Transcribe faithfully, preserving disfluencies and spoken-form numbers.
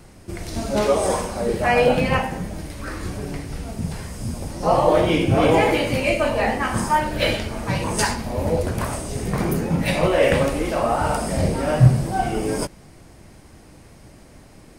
係啦。好，可以。你跟住自己個樣立身嘅，係啦。好。好嚟，我呢度啊。